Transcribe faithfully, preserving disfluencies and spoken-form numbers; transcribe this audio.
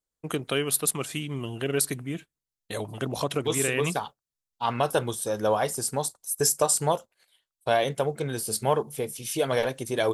ممكن طيب استثمر فيه من غير ريسك كبير، او من غير مخاطره كبيره بص بص يعني؟ ع- عامة بص، لو عايز تسمس- تستثمر، فانت ممكن الاستثمار في في, في مجالات كتير قوي.